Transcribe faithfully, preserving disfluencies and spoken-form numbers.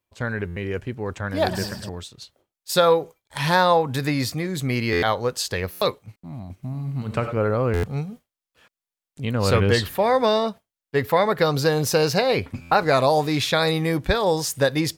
alternative media. People were turning yes. to different sources. So how do these news media outlets stay afloat? Mm-hmm. We talked about it earlier. Mm-hmm. You know what so it is. So Big Pharma, Big Pharma comes in and says, hey, I've got all these shiny new pills that these